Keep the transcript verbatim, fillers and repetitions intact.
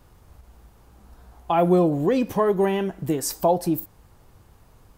I will reprogram this faulty